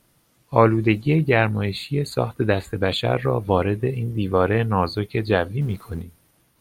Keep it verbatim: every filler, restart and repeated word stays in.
آلودگی گرمایشی ساخت دست بشر را وارد این دیواره نازک جوی میکنیم.